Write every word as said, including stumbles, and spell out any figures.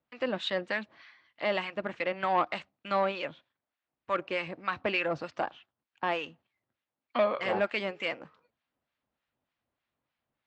En los shelters, eh, la gente prefiere no, es- no ir porque es más peligroso estar ahí. Es Oh, lo que yo entiendo.